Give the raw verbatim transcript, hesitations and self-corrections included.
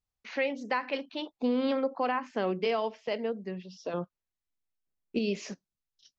Friends dá aquele quentinho no coração. The Office é, meu Deus do céu. Isso.